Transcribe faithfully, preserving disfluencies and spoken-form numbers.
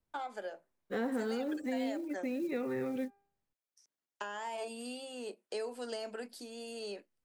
palavra. Você Aham, lembra dessa sim, época? sim, eu lembro. Aí eu lembro que